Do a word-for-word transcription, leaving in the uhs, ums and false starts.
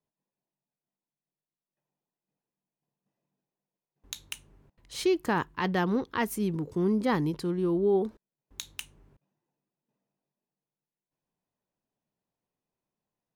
Chika, Adamu àti Ìbùkún ń jà nítorí owó.